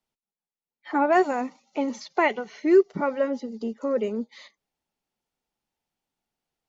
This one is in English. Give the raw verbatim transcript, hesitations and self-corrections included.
However, in spite of few problems with decoding,